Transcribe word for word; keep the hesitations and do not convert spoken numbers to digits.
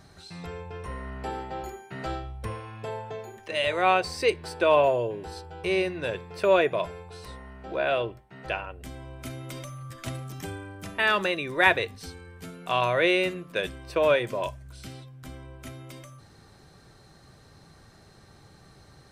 There are six dolls in the toy box. Well done. How many rabbits are in the toy box?